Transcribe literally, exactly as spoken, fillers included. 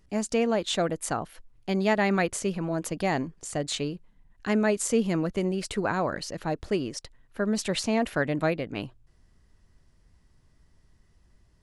as daylight showed itself, and yet I might see him once again, said she. I might see him within these two hours, if I pleased, for Mister Sandford invited me.